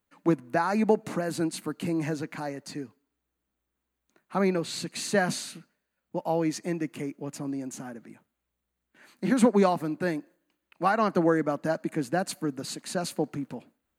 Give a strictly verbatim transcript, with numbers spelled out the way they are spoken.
with valuable presents for King Hezekiah too. How many know success will always indicate what's on the inside of you? And here's what we often think. Well, I don't have to worry about that because that's for the successful people.